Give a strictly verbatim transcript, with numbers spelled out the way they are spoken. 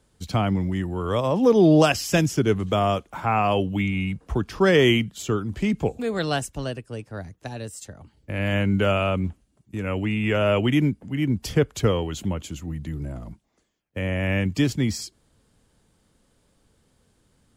a time when we were a little less sensitive about how we portrayed certain people. We were less politically correct. That is true. And um, you know, we uh, we didn't we didn't tiptoe as much as we do now. And Disney's